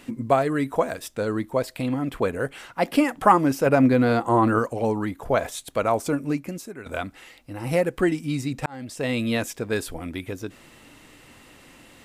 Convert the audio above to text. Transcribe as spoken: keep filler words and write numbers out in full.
by request. The request came on Twitter. I can't promise that I'm going to honor all requests, but I'll certainly consider them. And I had a pretty easy time saying yes to this one because it